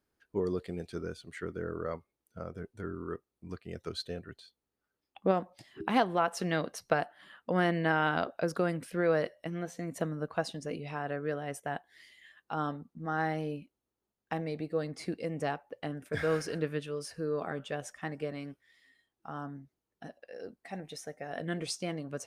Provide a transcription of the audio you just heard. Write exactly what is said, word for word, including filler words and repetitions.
who are looking into this. I'm sure they're um, uh, they're they're looking at those standards. Well, I have lots of notes, but when uh, I was going through it and listening to some of the questions that you had, I realized that um, my I may be going too in depth, and for those individuals who are just kind of getting um, uh, kind of just like a, an understanding of what's